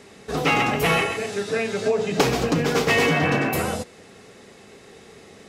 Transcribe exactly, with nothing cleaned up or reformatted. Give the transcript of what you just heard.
Get your train before she sits in there.